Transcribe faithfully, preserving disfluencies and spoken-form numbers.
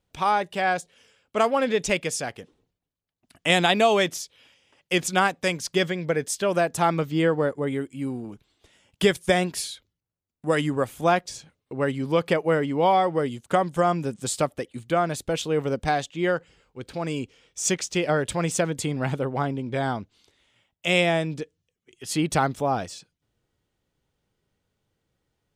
podcast, but I wanted to take a second. And I know it's it's not Thanksgiving, but it's still that time of year where, where you you give thanks, where you reflect, where you look at where you are, where you've come from, the, the stuff that you've done, especially over the past year with twenty sixteen or twenty seventeen rather winding down. And see, time flies.